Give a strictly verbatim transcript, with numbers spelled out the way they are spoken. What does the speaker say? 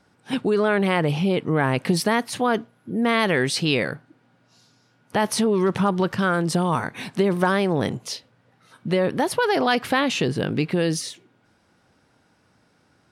We learn how to hit right, because that's what matters here. That's who Republicans are. They're violent. They're, that's why they like fascism, because